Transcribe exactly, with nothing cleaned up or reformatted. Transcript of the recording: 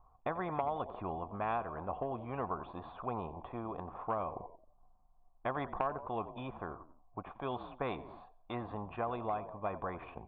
Every molecule of matter in the whole universe is swinging to and fro. Every particle of ether which fills space is in jelly-like vibration.